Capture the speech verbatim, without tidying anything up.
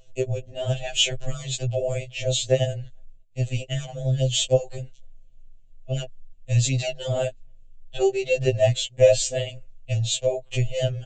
It would not have surprised the boy just then if the animal had spoken. But, as he did not, Toby did the next best thing and spoke to him.